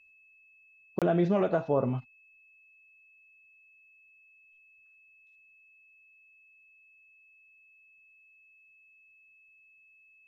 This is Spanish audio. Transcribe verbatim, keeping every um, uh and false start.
con la misma plataforma.